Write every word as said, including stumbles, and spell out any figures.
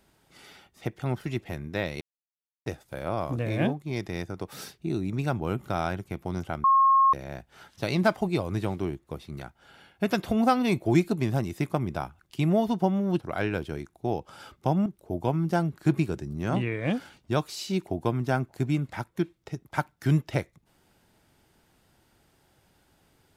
세평 수집했는데 됐어요. 네. 여기에 대해서도 이 의미가 뭘까 이렇게 보는 사람들. 자, 인사폭이 어느 정도일 것이냐. 일단 통상적인 고위급 인사는 있을 겁니다. 김호수 법무부로 알려져 있고 법무고검장급이거든요. 예. 역시 고검장급인 박규택, 박균택